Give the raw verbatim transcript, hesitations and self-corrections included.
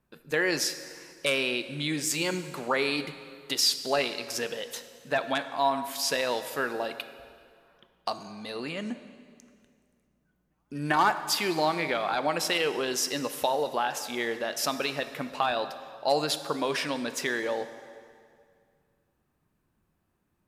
There is a museum grade display exhibit that went on sale for like a million not too long ago. I want to say it was in the fall of last year that somebody had compiled all this promotional material